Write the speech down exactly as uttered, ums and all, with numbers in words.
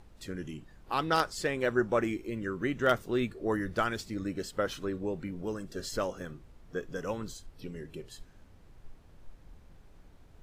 opportunity. I'm not saying everybody in your redraft league or your dynasty league especially will be willing to sell him that, that owns Jahmyr Gibbs.